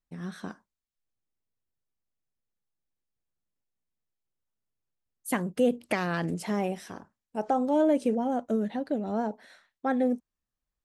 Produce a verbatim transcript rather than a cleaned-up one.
เนี้ยค่ะสังเกตการณ์ใช่ค่ะแล้วตองก็เลยคิดว่าแบบเออถ้าเกิดว่าแบบวันหนึ่ง